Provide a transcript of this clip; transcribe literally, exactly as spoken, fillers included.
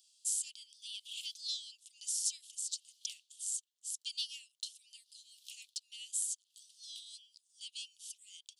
Suddenly it headlong from the surface to the depths, spinning out from their compact mass a long, living thread.